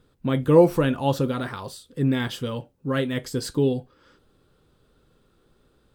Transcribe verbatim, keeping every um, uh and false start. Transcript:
My girlfriend also got a house in Nashville right next to school.